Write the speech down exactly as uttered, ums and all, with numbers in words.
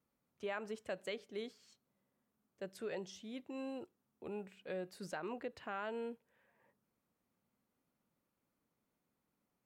die haben sich tatsächlich dazu entschieden und äh, zusammengetan,